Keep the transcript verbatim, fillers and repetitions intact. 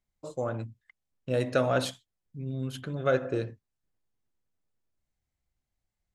fone. E aí, então, acho, hum, acho que não vai ter.